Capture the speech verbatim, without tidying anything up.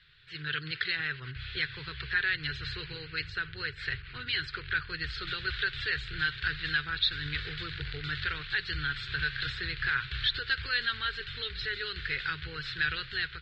Владимиром Некляевым, якого покарання заслуговують забойцы. У Менску проходит судовый процесс над обвинуваченными у выбуху в метро одиннадцатого красавіка. Что такое намазать лоб зеленкой або смяротное покарання?